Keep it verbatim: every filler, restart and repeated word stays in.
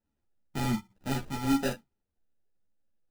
عرفت ان انت